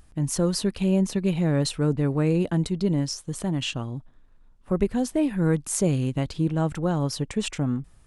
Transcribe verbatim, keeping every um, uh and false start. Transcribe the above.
And so Sir Kay and Sir Gaheris rode their way unto Dinas the seneschal, for because they heard say that he loved well Sir Tristram,